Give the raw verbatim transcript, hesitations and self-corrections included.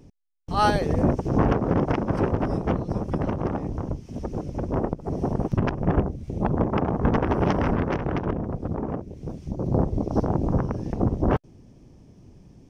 아, 예.